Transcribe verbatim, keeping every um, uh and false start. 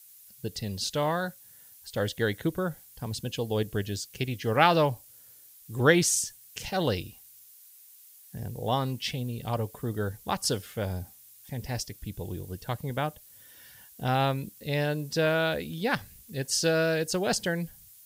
The Tin Star stars Gary Cooper, Thomas Mitchell, Lloyd Bridges, Katie Jurado, Grace Kelly, and Lon Chaney, Otto Kruger. Lots of uh, fantastic people we will be talking about. Um, and uh, yeah, it's uh, it's a Western.